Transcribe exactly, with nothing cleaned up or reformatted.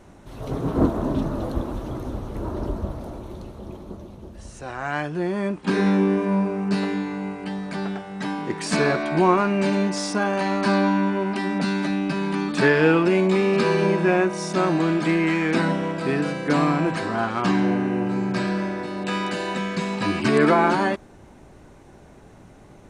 Silent room, except one sound telling me that someone dear is gonna drown. And here I